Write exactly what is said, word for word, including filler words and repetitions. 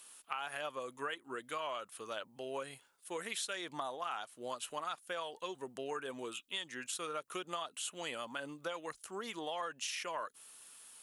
I have a great regard for that boy, for he saved my life once when I fell overboard and was injured so that I could not swim, and there were three large sharks